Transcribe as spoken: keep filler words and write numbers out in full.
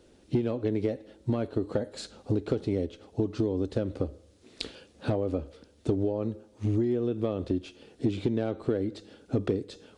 you're not going to get micro cracks on the cutting edge or draw the temper. However, the one real advantage is you can now create a bit